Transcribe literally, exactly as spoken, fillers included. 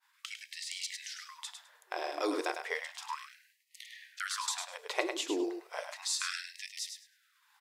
keep a disease controlled uh, over that period of time. There is also a potential uh, concern that